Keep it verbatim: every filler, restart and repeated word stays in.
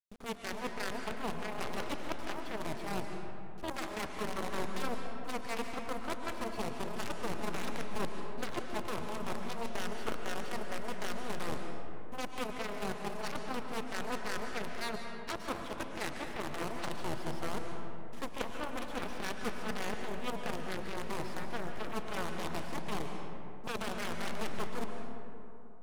Người tám mươi tám có thể mang lại lợi ích hấp dẫn cho người chơi. Khi bạn nạp tiền lần đầu tiên, người cái sẽ cung cấp các chương trình khuyến mãi cùng ưu đãi đặc biệt, lợi ích có thể lên đến hai mươi tám triệu tám trăm tám mươi tám nghìn đồng. Nạp tiền càng nhiều khuyến mãi Paypay tám mươi tám càng cao, áp dụng cho tất cả các khoản vốn ngoại trừ sổ số. Sự kiện không hỗ trợ xóa sổ sau đó thành viên cần hoàn thành để xóa dần theo yêu cầu để được xét tuyển. Để bảo đảm bạn nhận được thông